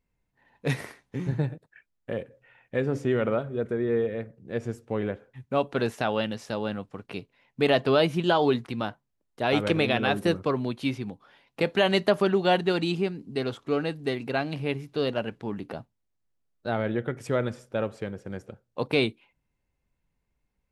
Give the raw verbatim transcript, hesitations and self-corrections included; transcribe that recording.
Eh, eso sí, ¿verdad? Ya te di eh, ese spoiler. No, pero está bueno, está bueno, porque, mira, te voy a decir la última. Ya A vi que ver, me dime la ganaste última. por muchísimo. ¿Qué planeta fue el lugar de origen de los clones del Gran Ejército de la República? A ver, yo creo que sí va a necesitar opciones en esta. Ok,